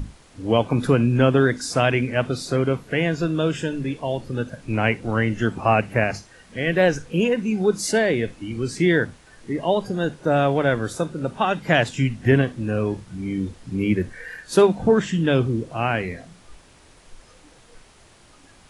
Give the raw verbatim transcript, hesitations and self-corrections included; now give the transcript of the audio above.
Welcome to another exciting episode of Fans in Motion, the Ultimate Night Ranger podcast. And as Andy would say if he was here, the ultimate, uh, whatever, something, the podcast you didn't know you needed. So, of course, you know who I am.